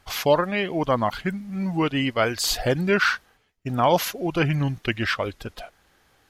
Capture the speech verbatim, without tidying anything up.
Vorne oder nach hinten wurde jeweils händisch hinauf oder hinunter geschaltet.